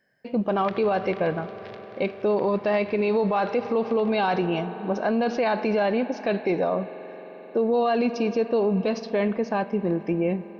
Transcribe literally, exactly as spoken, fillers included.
कि बनावटी बातें करना, एक तो होता है कि नहीं वो बातें फ्लो फ्लो में आ रही हैं, बस अंदर से आती जा रही है, बस करते जाओ, तो वो वाली चीज़ें तो बेस्ट फ्रेंड के साथ ही मिलती है।